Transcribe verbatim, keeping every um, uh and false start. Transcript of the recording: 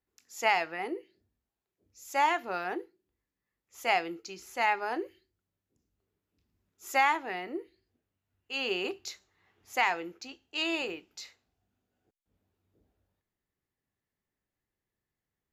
seven, seven, seventy-seven, seven, eight, seventy-eight.